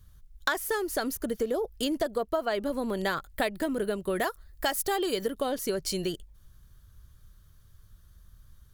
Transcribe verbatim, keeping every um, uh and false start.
అస్సాం సంస్కృతిలో ఇంత గొప్ప వైభవమున్న ఖడ్గమృగం కూడా కష్టాలు ఎదుర్కోవలసి వచ్చింది.